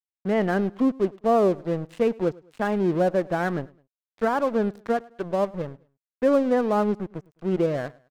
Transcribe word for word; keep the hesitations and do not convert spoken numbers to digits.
Men uncouthly clothed in shapeless, shiny leather garments straddled and stretched above him, filling their lungs with the sweet air.